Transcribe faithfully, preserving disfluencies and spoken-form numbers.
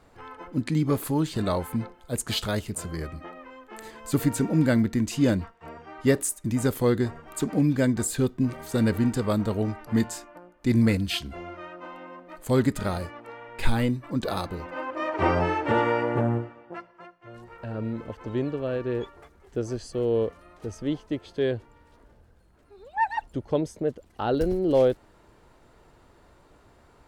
und lieber Furche laufen, als gestreichelt zu werden. So viel zum Umgang mit den Tieren. Jetzt in dieser Folge zum Umgang des Hirten auf seiner Winterwanderung mit den Menschen. Folge drei. Kain und Abel. Ähm, auf der Winterweide, das ist so das Wichtigste. Du kommst mit allen Leuten